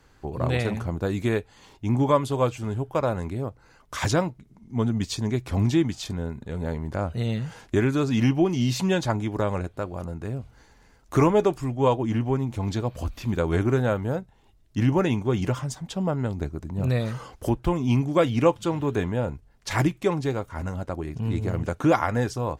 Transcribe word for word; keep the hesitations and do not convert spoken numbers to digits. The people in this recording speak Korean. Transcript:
라고 네. 생각합니다. 이게 인구 감소가 주는 효과라는 게요. 가장 먼저 미치는 게 경제에 미치는 영향입니다. 네. 예를 들어서 일본이 이십 년 장기 불황을 했다고 하는데요. 그럼에도 불구하고 일본인 경제가 버팁니다. 왜 그러냐면 일본의 인구가 일억 한 삼천만 명 되거든요. 네. 보통 인구가 일억 정도 되면 자립 경제가 가능하다고 얘기, 음. 얘기합니다. 그 안에서